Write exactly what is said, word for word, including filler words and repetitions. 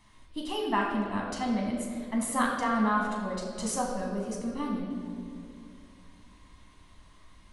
He came back in about ten minutes and sat down afterward to supper with his companion.